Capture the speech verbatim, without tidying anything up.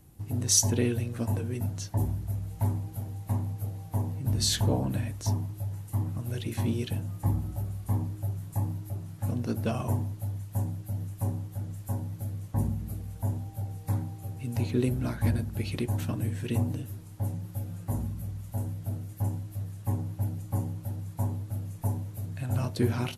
in de streling van de wind, in de schoonheid van de rivieren, van de dauw, in de glimlach en het begrip van uw vrienden. En laat uw hart